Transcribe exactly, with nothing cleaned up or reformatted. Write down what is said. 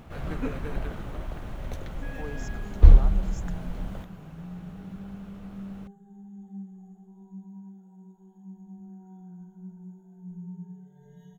Поиск Ладовска.